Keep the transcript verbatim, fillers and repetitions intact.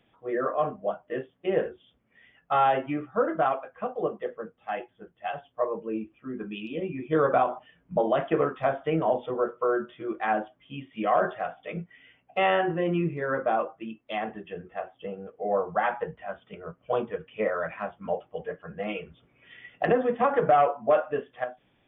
clear on what this is. Uh, you've heard about a couple of different types of tests, probably through the media. You hear about molecular testing, also referred to as P C R testing, and then you hear about the antigen testing or rapid testing or point of care. It has multiple different names. And as we talk about what this test